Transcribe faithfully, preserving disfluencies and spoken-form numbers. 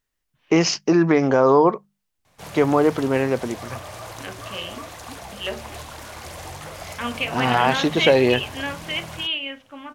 Es el Vengador que muere primero en la película. Ok. Loki. Aunque bueno, Ah, no sí te sé sabía. si, no sé si es como